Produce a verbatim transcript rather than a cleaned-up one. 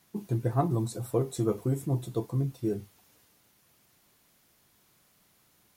Den Behandlungserfolg zu überprüfen und zu dokumentieren.